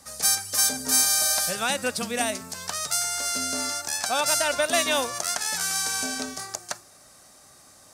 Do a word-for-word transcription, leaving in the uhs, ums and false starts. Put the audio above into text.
El maestro Chumbiray. Vamos a cantar Perleño.